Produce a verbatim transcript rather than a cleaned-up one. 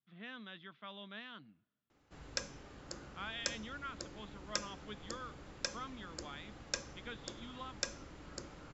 him as your fellow man. Uh, and you're not supposed to run off with your from your wife because you love her.